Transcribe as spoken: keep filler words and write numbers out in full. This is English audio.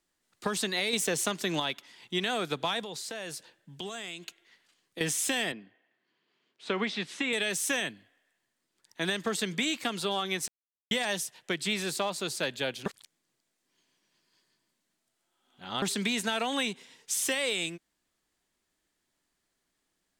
Person A says something like, you know, the Bible says blank is sin, so we should see it as sin. And then person B comes along and says, yes, but Jesus also said judge. Now, person B is not only saying